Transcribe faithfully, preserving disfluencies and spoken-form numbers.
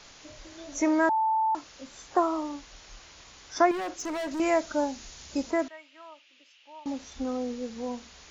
Темнота устала, шает человека, и ты даешь беспомощного его.